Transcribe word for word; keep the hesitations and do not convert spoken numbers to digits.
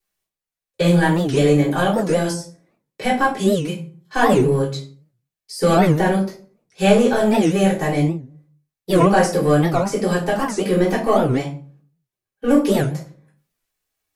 Englanninkielinen alkuteos Peppa Pig, Hollywood. Suomentanut Heli Anneli Virtanen. Julkaistu vuonna kaksituhattakaksikymmentäkolme. Lukijat